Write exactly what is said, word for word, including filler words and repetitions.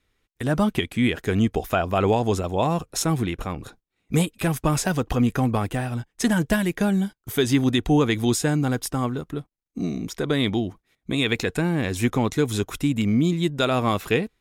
La Banque Q est reconnue pour faire valoir vos avoirs sans vous les prendre. Mais quand vous pensez à votre premier compte bancaire, tu sais, dans le temps à l'école, là, vous faisiez vos dépôts avec vos scènes dans la petite enveloppe. Là. Hum, c'était bien beau. Mais avec le temps, ce vieux compte-là vous a coûté des milliers de dollars en frais,